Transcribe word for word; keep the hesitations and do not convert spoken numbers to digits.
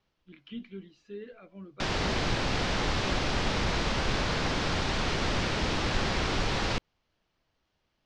Il quitte le lycée avant le bac.